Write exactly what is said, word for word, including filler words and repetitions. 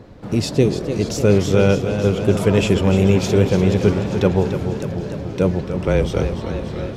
He's still, it's those uh, those good finishes when he needs to hit them. He's a good double, double, double player. So.